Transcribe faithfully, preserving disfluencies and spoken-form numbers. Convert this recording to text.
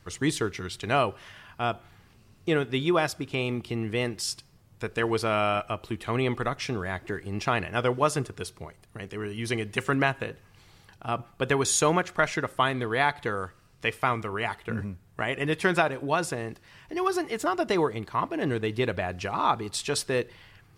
researchers to know. Uh, you know, the U S became convinced that there was a, a plutonium production reactor in China. Now, there wasn't at this point, right? They were using a different method. Uh, but there was so much pressure to find the reactor, they found the reactor, mm-hmm. right? And it turns out it wasn't. And it wasn't. It's not that they were incompetent or they did a bad job. It's just that